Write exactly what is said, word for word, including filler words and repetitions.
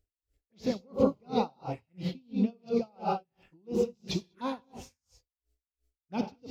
We're saying we're for God, and He knows God listens to us, not to the